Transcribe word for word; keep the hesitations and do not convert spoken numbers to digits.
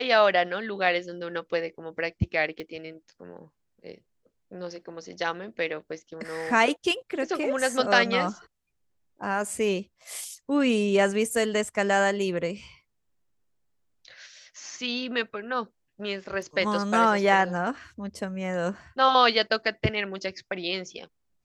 hay ahora, ¿no? Lugares donde uno puede como practicar y que tienen como, eh, no sé cómo se llamen, pero pues que uno, Hiking que creo son que como unas es, ¿o no? montañas. Ah, sí. Uy, ¿has visto el de escalada libre? Sí, me, pon- no, mis respetos Oh, para no, esas ya personas. no, mucho miedo. No, ya toca tener mucha experiencia.